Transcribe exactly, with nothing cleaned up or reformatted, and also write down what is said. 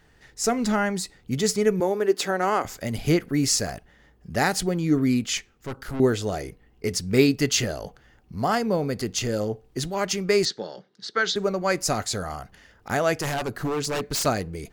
Sometimes you just need a moment to turn off and hit reset. That's when you reach for Coors Light. It's made to chill. My moment to chill is watching baseball, especially when the White Sox are on. I like to have a Coors Light beside me,